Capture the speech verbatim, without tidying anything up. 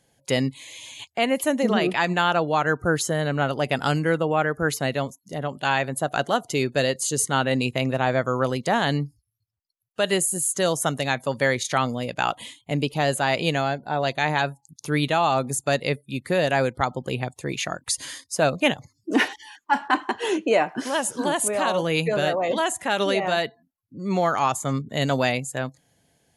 And, and it's something mm-hmm. like, I'm not a water person. I'm not like an under the water person. I don't, I don't dive and stuff. I'd love to, but it's just not anything that I've ever really done. But this is still something I feel very strongly about. And because I, you know, I, I like, I have three dogs, but if you could, I would probably have three sharks. So, you know, yeah, less, less we cuddly, but less cuddly, yeah. but more awesome in a way. So.